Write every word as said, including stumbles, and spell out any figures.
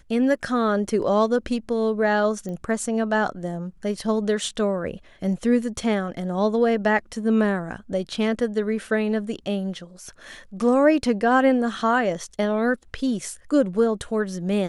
In the khan, to all the people aroused and pressing about them, they told their story, and through the town and all the way back to the Mara, they chanted the refrain of the angels, "Glory to God in the highest, and on earth peace, goodwill towards men."